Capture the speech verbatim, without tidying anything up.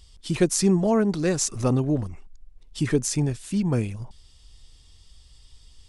He had seen more and less than a woman. He had seen a female.